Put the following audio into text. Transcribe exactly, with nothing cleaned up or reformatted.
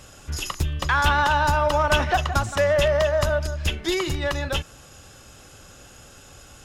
I wanna help myself being in the